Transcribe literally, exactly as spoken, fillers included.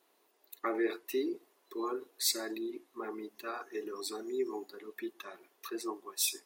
Avertis, Paul, Sally, Mamita et leurs amis vont à l'hôpital, très angoissés.